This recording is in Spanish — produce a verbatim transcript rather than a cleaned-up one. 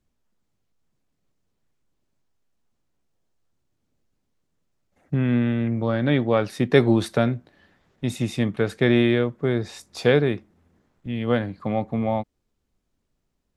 Mm, bueno, igual si te gustan y si siempre has querido, pues chévere. Y bueno, y como, como,